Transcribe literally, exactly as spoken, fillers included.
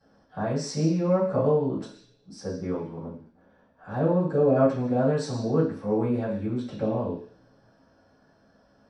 "I see you are cold," said the old woman. "I will go out and gather some wood, for we have used it all."